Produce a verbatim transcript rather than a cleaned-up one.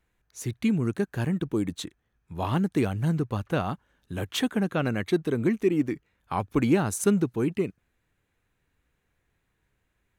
City முழுக்க current போயிடுச்சு, வானத்தை அண்ணாந்து பாத்தா லட்சக்கணக்கான நட்சத்திரங்கள் தெரியுது, அப்படியே அசந்து போயிட்டேன்.